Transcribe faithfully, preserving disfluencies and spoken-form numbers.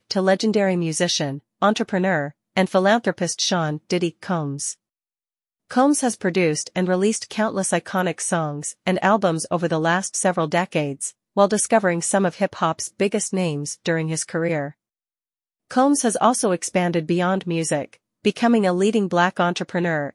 to legendary musician, entrepreneur, and philanthropist Sean Diddy Combs. Combs has produced and released countless iconic songs and albums over the last several decades, while discovering some of hip-hop's biggest names during his career. Combs has also expanded beyond music, becoming a leading black entrepreneur